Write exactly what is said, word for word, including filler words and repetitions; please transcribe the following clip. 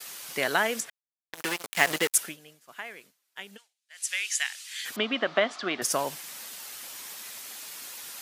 their lives, doing candidate screening for hiring. I know, that's very sad. Maybe the best way to solve